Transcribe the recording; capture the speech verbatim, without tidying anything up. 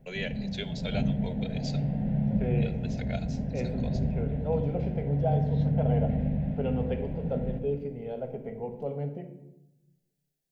Bien, estuvimos hablando un poco de eso, de Sí, dónde sacás esas eso es cosas. muy chévere. No, yo lo que tengo ya es otra carrera, pero no tengo totalmente definida la que tengo actualmente.